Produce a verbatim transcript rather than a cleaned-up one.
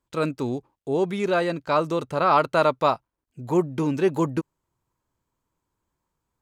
ಡಾಕ್ಟ್ರಂತೂ ಓಬಿರಾಯನ್ ಕಾಲ್ದೋರ್ ಥರ ಆಡ್ತಾರಪ, ಗೊಡ್ಡೂಂದ್ರೆ ಗೊಡ್ಡು.